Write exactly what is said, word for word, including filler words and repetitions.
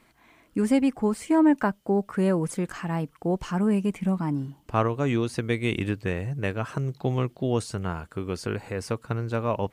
요셉이 곧 수염을 깎고 그의 옷을 갈아입고 바로에게 들어가니 바로가 요셉에게 이르되 내가 한 꿈을 꾸었으나 그것을 해석하는 자가 없